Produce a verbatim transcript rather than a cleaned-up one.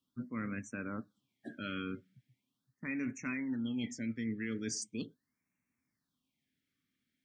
for my setup. Uh, kind of trying to mimic something realistic.